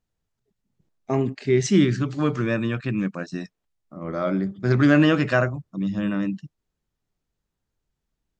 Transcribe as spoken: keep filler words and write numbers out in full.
Aunque sí, es como el primer niño que me parece adorable. Pues el primer niño que cargo, a mí genuinamente.